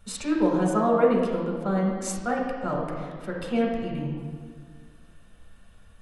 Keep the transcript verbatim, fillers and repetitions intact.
Struble has already killed a fine spike elk for camp eating.